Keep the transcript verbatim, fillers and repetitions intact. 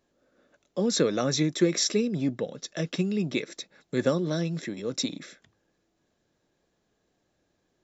Also allows you to exclaim you bought a kingly gift without lying through your teeth.